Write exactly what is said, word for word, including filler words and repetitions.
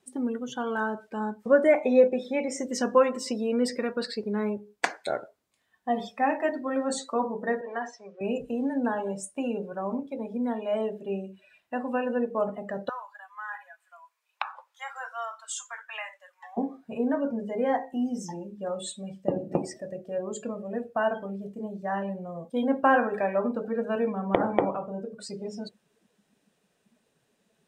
με λίγο σαλάτα. Οπότε η επιχείρηση της απόλυτης υγιεινής κρέπας ξεκινάει τώρα. Αρχικά κάτι πολύ βασικό που πρέπει να συμβεί είναι να αλεστεί η βρώμη και να γίνει αλεύρι. Έχω βάλει εδώ λοιπόν εκατό γραμμάρια βρώμη και έχω εδώ το super blender μου. Είναι από την εταιρεία Easy, για όσους με έχετε ρωτήσει κατά καιρούς, και με βολεύει πάρα πολύ γιατί είναι γυάλινο και είναι πάρα πολύ καλό. Μου το πήρε δώρο η μαμά μου από τότε που ξεκίνησα.